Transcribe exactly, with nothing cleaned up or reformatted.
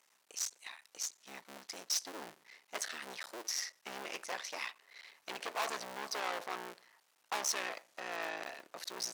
is, ja, is, ja, we moeten iets doen. Het gaat niet goed. En ik dacht, ja, en ik heb altijd een motto van, als er, uh, of tenminste